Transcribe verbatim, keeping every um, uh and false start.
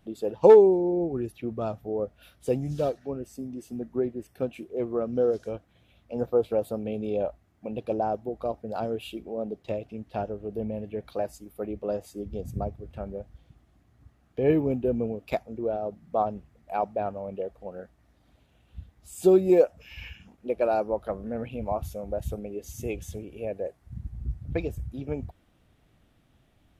They said, ho, with his two by four, saying you're not going to see this in the greatest country ever, America. In the first WrestleMania, when Nikolai Volkov and Iron Sheik won the tag team titles with their manager, Classy Freddie Blassie, against Mike Rotunda, Barry Windham, and with Captain Lou Albano in their corner. So, yeah, Nikolai Volkov, remember him also in WrestleMania six, so he had that, I think it's even